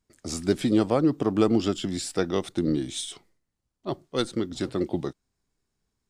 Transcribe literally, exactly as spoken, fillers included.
zdefiniowaniu problemu rzeczywistego w tym miejscu. No, powiedzmy, gdzie ten kubek.